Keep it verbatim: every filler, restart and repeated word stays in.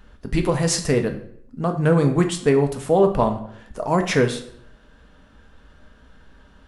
The people hesitated, not knowing which they ought to fall upon, the archers